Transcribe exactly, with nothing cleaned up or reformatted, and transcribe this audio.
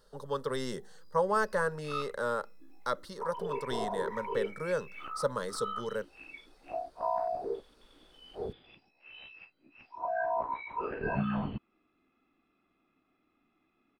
องคมนตรีเพราะว่าการมีอภิรัฐมนตรีเนี่ยมันเป็นเรื่องสมัยสมบูรณ์